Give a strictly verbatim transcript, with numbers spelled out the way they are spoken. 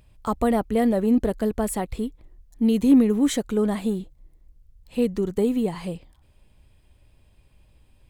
आपण आपल्या नवीन प्रकल्पासाठी निधी मिळवू शकलो नाही हे दुर्दैवी आहे.